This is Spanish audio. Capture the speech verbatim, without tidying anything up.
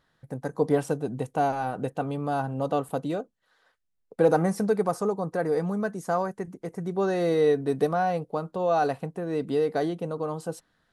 intentar copiarse de, de, esta, de estas mismas notas olfativas. Pero también siento que pasó lo contrario. Es muy matizado este, ti- este tipo de, de temas en cuanto a la gente de pie de calle que no conoce